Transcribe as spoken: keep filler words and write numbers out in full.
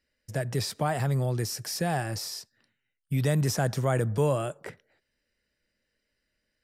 that despite having all this success, you then decide to write a book